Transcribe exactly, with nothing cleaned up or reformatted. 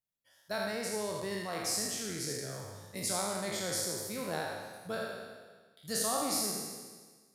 That may as well have been like centuries ago. And so I want to make sure I still feel that. But this obviously